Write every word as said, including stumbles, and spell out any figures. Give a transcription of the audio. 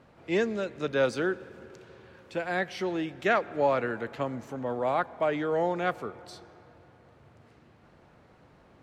in the, the desert to actually get water to come from a rock by your own efforts.